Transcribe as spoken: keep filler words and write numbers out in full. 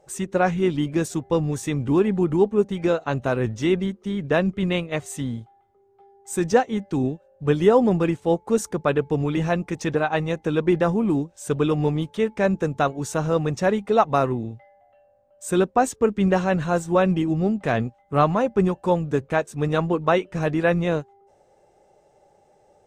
Aksi terakhir Liga Super musim dua ribu dua puluh tiga antara J B T dan Penang F C. Sejak itu, beliau memberi fokus kepada pemulihan kecederaannya terlebih dahulu sebelum memikirkan tentang usaha mencari kelab baru. Selepas perpindahan Hazwan diumumkan, ramai penyokong The Cats menyambut baik kehadirannya.